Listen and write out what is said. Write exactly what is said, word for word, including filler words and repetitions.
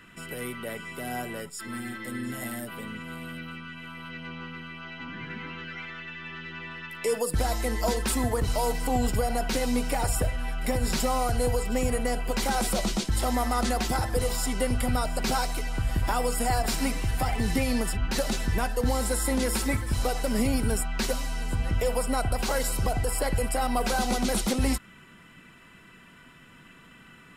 Pray that God lets me in heaven. It was back in oh two when old fools ran up in me casa. Guns drawn, it was meaner than Picasso. Told my mom no pop it if she didn't come out the pocket. I was half asleep, fighting demons, not the ones that seen you sleep, but them heathens. It was not the first, but the second time around when Miss Khalees